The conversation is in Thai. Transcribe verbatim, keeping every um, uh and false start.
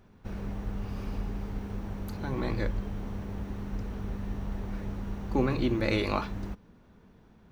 ช่างแม่งเถอะกูแม่งอินไปเองว่ะ